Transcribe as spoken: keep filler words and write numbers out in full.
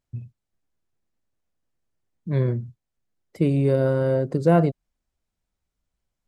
Ừ. Thì ờ, thực ra thì